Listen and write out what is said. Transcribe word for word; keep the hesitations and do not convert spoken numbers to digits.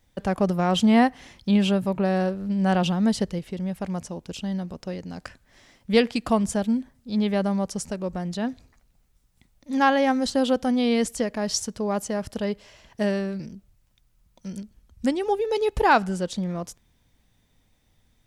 tak odważnie i że w ogóle narażamy się tej firmie farmaceutycznej, no bo to jednak wielki koncern i nie wiadomo, co z tego będzie. No ale ja myślę, że to nie jest jakaś sytuacja, w której yy, my nie mówimy nieprawdy, zacznijmy od